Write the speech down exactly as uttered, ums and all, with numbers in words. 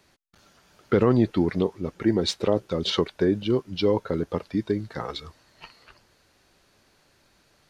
Per ogni turno, la prima estratta al sorteggio gioca le partite in casa.